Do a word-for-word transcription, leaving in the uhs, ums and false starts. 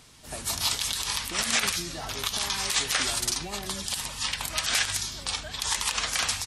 like that. Then we do the other side with the other one.